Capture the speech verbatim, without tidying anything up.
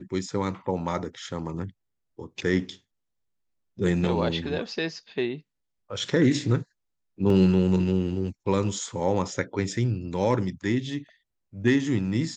Tipo, isso é uma tomada que chama, né? O take. Daí Eu acho que não. deve ser esse aí. Acho que é isso, né? Num, num, num, num plano só, uma sequência enorme, desde, desde o início.